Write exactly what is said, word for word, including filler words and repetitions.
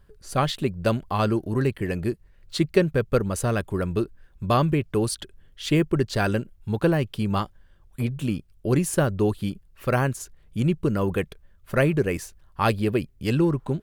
shashlik தம் ஆலு உருளைக்கிழங்கு, chicken pepper masala குழம்பு, Bombay toast, shaped salan, Mughlai keema, idli, Orissa தோஹி, France, இனிப்பு நௌகட், ஃப்ரைடு ரைஸ் ஆகியவை எல்லோருக்கும்